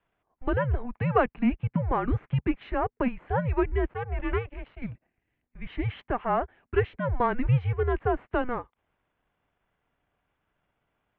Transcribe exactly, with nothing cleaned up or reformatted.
मला नव्हते वाटले की तू माणुसकीपेक्षा पैसा निवडण्याचा निर्णय घेशील, विशेषतः प्रश्न मानवी जीवनाचा असताना.